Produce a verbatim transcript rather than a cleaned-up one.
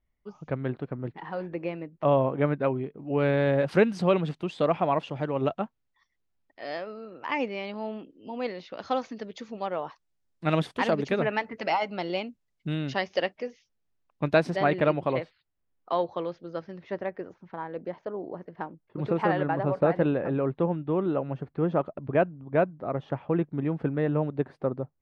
بص، كملته كملته. لا هاوس ده جامد. اه جامد قوي. وفريندز هو اللي ما شفتوش صراحه، ما اعرفش هو حلو ولا لا. أم، عادي يعني، هو ممل شويه، خلاص انت بتشوفه مره واحده. انا ما شفتوش عارف قبل بتشوفه كده. لما انت تبقى قاعد ملان، امم. مش عايز تركز. كنت عايز ده تسمع اي اللي كلام وخلاص. بيتشاف. اه خلاص بالظبط، انت مش هتركز اصلا في اللي بيحصل وهتفهمه، في وتشوف مسلسل الحلقه من اللي بعدها برضه المسلسلات عادي اللي, هتفهمه. اللي قلتهم دول، لو ما شفتوش أق- بجد بجد ارشحهولك مليون في المية، اللي هو ديكستر ده.